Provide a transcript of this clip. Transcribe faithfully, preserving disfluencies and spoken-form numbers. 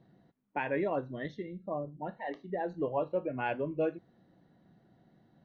برای آزمایش این کار ما ترکیبی از لغات را به مردم دادیم